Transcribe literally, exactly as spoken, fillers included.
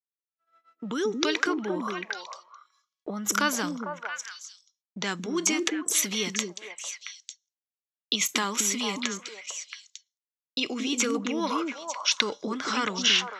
Был только Бог. Он сказал: «Да будет свет». И стал свет. И увидел Бог, что он хорош.